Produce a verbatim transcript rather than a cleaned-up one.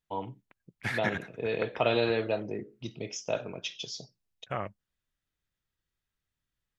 Tamam. Ben e, paralel evrende gitmek isterdim açıkçası. Tamam.